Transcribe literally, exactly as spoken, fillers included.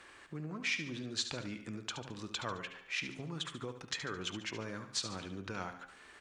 When once she was in the study in the top of the turret, she almost forgot the terrors which lay outside in the dark.